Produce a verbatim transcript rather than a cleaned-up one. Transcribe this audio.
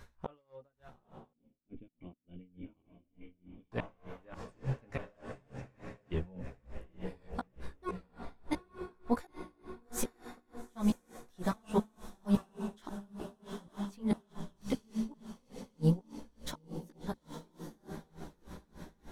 Hello， 大家好，大家好，兰陵你好，这样这样子很开心节目。我看上面提到说，我有超亲人对你超